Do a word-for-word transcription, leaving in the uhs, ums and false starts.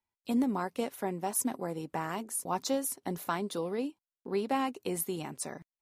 In the market for investment-worthy bags, watches, and fine jewelry, Rebag is the answer.